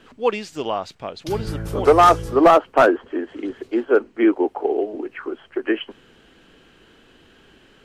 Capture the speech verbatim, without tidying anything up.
What is the last post? What is the point? The last, the last post is, is, is a bugle call, which was traditional.